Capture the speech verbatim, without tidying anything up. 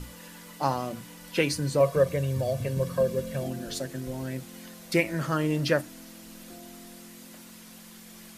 Um, Jason Zucker, Evgeny Malkin, Rickard Rakell in your second line. Danton Heinen, Jeff